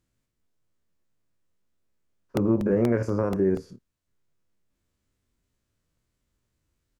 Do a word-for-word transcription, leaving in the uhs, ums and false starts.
Tudo bem, graças a Deus.